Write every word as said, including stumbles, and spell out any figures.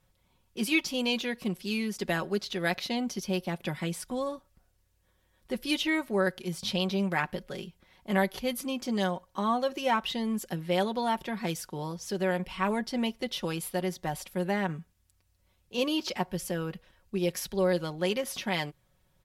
Is your teenager confused about which direction to take after high school? The future of work is changing rapidly, and our kids need to know all of the options available after high school so they're empowered to make the choice that is best for them. In each episode, we explore the latest trends,